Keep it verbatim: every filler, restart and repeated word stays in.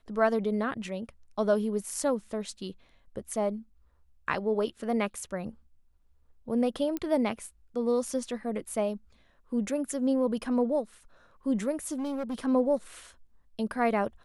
The brother did not drink, although he was so thirsty, but said, "I will wait for the next spring." When they came to the next, the little sister heard it say, "Who drinks of me will become a wolf. Who drinks of me will become a wolf," and cried out,